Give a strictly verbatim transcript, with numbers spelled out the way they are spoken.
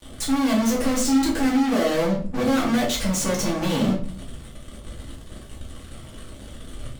Time is accustomed to come and go without much consulting me.